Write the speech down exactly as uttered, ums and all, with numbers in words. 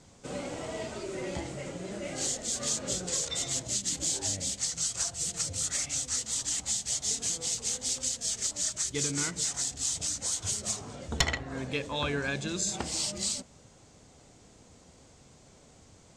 Get in there. You're gonna get all your edges.